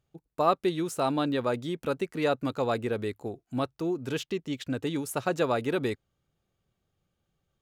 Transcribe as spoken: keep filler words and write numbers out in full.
ಪಾಪೆಯು ಸಾಮಾನ್ಯವಾಗಿ ಪ್ರತಿಕ್ರಿಯಾತ್ಮಕವಾಗಿರಬೇಕು ಮತ್ತು ದೃಷ್ಟಿ ತೀಕ್ಷ್ಣತೆಯು ಸಹಜವಾಗಿರಬೇಕು.